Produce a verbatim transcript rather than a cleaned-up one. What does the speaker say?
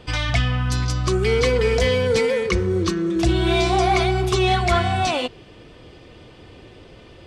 天天为